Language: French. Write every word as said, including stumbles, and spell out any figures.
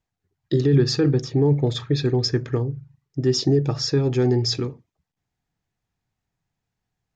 Il est le seul bâtiment construit selon ces plans, dessinés par Sir John Henslow.